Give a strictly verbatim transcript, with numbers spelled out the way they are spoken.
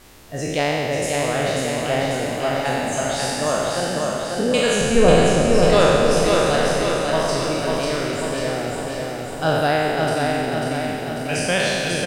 as a game of exploration and a game of like having such scores. It doesn't feel like it's good. It's good. It's good. Like, lots of people here avail of